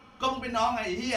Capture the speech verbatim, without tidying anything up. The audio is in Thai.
ก็มึงเป็นน้องไงไอ้เหี้ย